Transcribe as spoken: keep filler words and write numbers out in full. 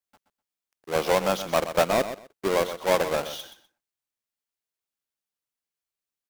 les ones Martenot i les Cordes.